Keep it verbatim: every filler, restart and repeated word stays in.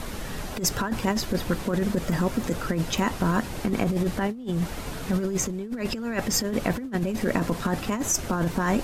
This podcast was recorded with the help of the Craig chatbot and edited by me. I release a new regular episode every Monday through Apple Podcasts, Spotify,